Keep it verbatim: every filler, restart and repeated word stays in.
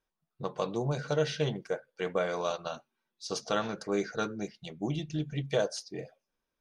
Но подумай хорошенько, – прибавила она, – со стороны твоих родных не будет ли препятствия?